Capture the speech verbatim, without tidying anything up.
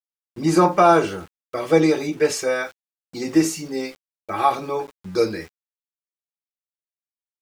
Mise en page par Valérie Besser, il est dessiné par Arnaud Donnet.